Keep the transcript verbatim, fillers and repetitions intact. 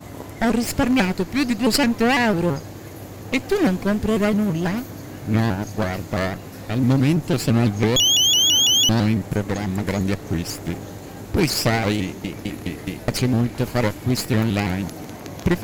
Ho risparmiato più di duecento euro. E tu non comprerai nulla? No, guarda, al momento sono al vero in programma grandi acquisti. Poi sai, mi piace molto fare acquisti online.